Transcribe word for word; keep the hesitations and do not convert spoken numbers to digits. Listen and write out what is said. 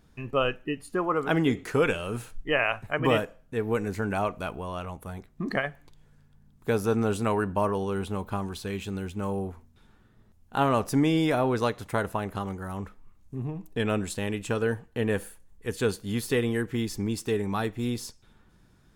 But it still would have... I mean, you could have. Yeah. I mean, but it, it wouldn't have turned out that well, I don't think. Okay. Because then there's no rebuttal, there's no conversation, there's no... I don't know. To me, I always like to try to find common ground mm-hmm. and understand each other. And if it's just you stating your piece, me stating my piece,